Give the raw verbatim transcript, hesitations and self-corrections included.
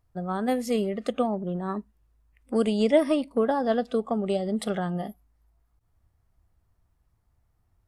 அந்த காந்த விசையை எடுத்துட்டோம் அப்படின்னா ஒரு இறகை கூட அதால் தூக்க முடியாதுன்னு சொல்கிறாங்க.